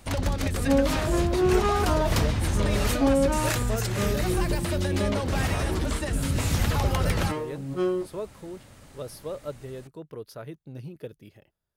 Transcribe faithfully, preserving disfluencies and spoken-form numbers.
स्वखोज व स्व अध्ययन को प्रोत्साहित नहीं करती हैं।